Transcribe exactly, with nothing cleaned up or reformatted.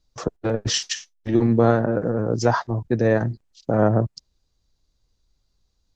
مفيهاش اليوم بقى زحمة وكده يعني. ف-